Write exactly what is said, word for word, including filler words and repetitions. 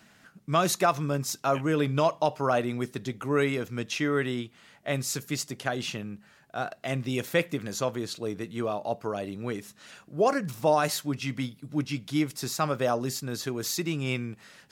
Most governments are yeah. really not operating with the degree of maturity and sophistication uh, and the effectiveness, obviously, that you are operating with. What advice would you be would you give to some of our listeners who are sitting in